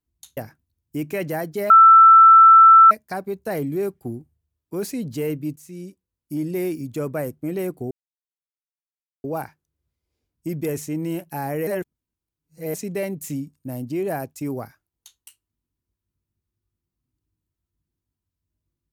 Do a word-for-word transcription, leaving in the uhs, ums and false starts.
Ìkẹjà jẹ́ kápítà ìlú Èkó, ó sì jẹ́ ibi tí ilé ìjọba ìpínlẹ̀ Èkó wà. Ibẹ̀ sì ni ààrẹ pẹ́sídẹ́ǹtì Nàìjíríà ti wà.